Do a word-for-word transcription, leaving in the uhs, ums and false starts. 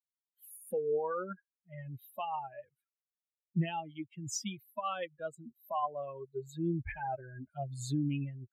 four, and five. Now you can see five doesn't follow the zoom pattern of zooming in